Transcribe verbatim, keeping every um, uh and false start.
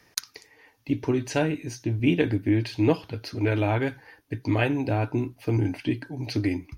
Die Polizei ist weder gewillt noch dazu in der Lage, mit meinen Daten vernünftig umzugehen.